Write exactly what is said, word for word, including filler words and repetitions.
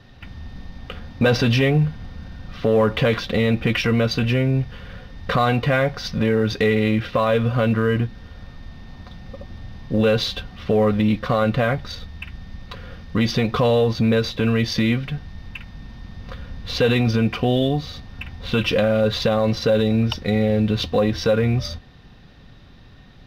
Messaging, for text and picture messaging. Contacts, there's a five hundred list for the contacts. Recent calls, missed and received. Settings and tools, such as sound settings and display settings.